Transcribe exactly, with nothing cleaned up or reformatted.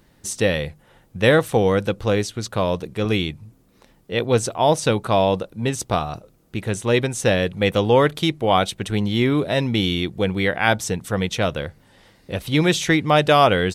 stay. Therefore the place was called Gilead. It was also called Mizpah, because Laban said, May the Lord keep watch between you and me when we are absent from each other. If you mistreat my daughters,